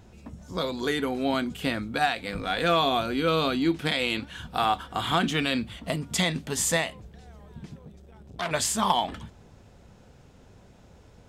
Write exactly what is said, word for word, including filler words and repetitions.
So later one came back and like, oh, yo, you paying uh, one hundred ten percent on a song.